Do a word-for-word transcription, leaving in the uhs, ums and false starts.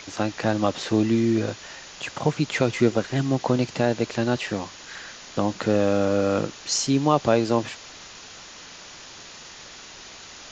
dans un calme absolu. euh, Tu profites, tu vois, tu es vraiment connecté avec la nature. Donc, euh, si moi, par exemple,